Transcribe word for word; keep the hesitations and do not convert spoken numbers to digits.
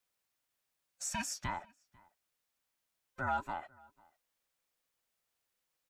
Sister. Brother.